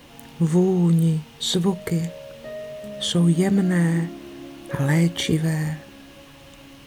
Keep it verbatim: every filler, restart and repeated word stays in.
vůni, zvuky jsou jemné a léčivé.